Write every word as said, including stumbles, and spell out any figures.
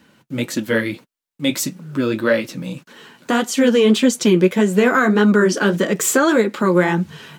makes it very, makes it really gray to me. That's really interesting because there are members of the Accelerate program